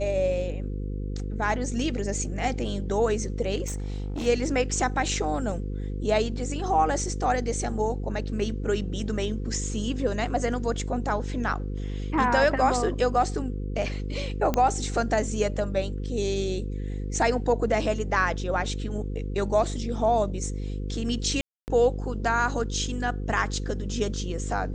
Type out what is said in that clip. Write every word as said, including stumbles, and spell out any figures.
é, vários livros, assim, né? Tem o dois e o três, e eles meio que se apaixonam. E aí desenrola essa história desse amor, como é que meio proibido, meio impossível, né? Mas eu não vou te contar o final. Ah, então eu tá gosto, bom. eu gosto, é, eu gosto de fantasia também, porque sai um pouco da realidade. Eu acho que um, eu gosto de hobbies que me tiram um pouco da rotina prática do dia a dia, sabe?